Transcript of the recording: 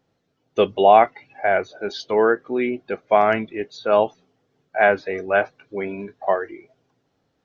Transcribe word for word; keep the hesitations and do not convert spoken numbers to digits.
The bloc has historically defined itself as a left-wing party.